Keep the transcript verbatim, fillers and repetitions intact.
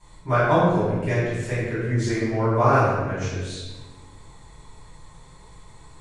My uncle began to think of using more violent measures.